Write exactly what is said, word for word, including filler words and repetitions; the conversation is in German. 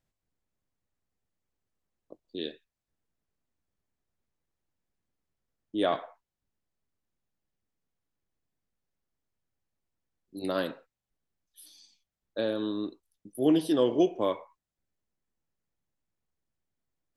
Okay. Ja. Nein. Ähm, wohne ich in Europa?